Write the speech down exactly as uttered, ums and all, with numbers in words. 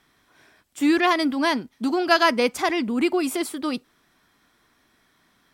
주유를 하는 동안 누군가가 내 차를 노리고 있을 수도 있다.